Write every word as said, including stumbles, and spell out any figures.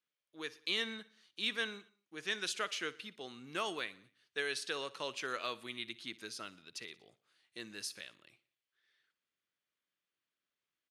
within, even within the structure of people, knowing there is still a culture of we need to keep this under the table in this family.